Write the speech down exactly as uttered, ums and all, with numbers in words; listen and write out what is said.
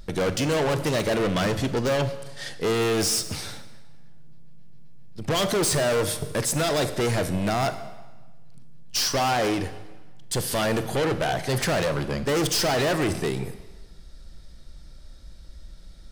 ago. Do you know one thing I got to remind people though is the Broncos have, it's not like they have not tried to find a quarterback. They've tried everything. They've tried everything.